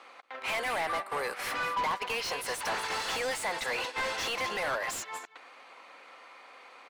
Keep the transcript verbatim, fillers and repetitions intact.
panoramic roof, navigation system, keyless entry, heated mirrors.